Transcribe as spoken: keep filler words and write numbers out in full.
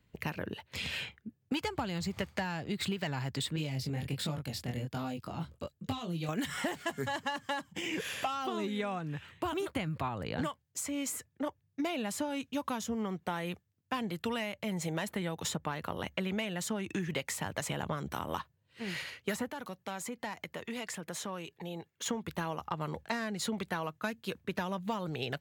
kärrylle. Miten paljon sitten tämä yksi live-lähetys vie esimerkiksi orkesterilta aikaa? P- paljon. paljon. Pa- Miten paljon? No siis, no meillä soi joka sunnuntai, bändi tulee ensimmäisten joukossa paikalle. Eli meillä soi yhdeksältä siellä Vantaalla. Mm. Ja se tarkoittaa sitä, että yhdeksältä soi, niin sun pitää olla avannut ääni, sun pitää olla kaikki, pitää olla valmiina.